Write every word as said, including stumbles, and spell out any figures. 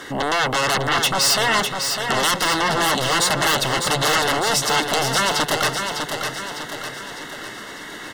много рабочей силы, для этого нужно ее собрать в определенном месте и сделать это как